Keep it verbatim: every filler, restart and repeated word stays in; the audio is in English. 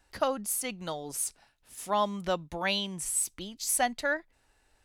code signals from the brain's speech center